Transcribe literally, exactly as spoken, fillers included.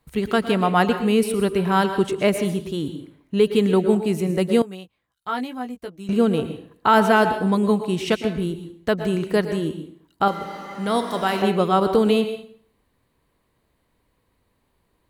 افریقہ کے ممالک میں صورتحال کچھ ایسی ہی تھی، لیکن لوگوں کی زندگیوں میں آنے والی تبدیلیوں نے آزاد امنگوں کی شکل بھی تبدیل کر دی۔ اب نو قبائلی بغاوتوں نے